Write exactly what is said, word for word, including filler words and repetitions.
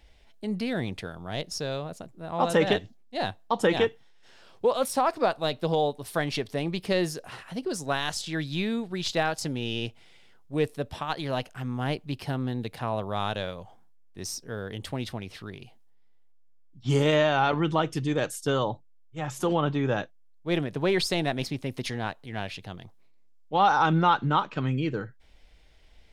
endearing term, right? So that's not all I'll that take bad. it. Yeah. I'll take yeah. it. Well, let's talk about like the whole friendship thing, because I think it was last year you reached out to me with the pot. You're like, I might be coming to Colorado this or in twenty twenty-three. Yeah, I would like to do that still. Yeah, I still want to do that. Wait a minute. The way you're saying that makes me think that you're not you're not actually coming. Well, I'm not not coming either.